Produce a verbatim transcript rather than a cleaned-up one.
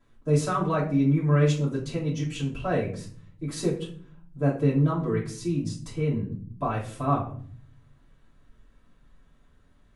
They sound like the enumeration of the ten Egyptian plagues, except that their number exceeds ten by far.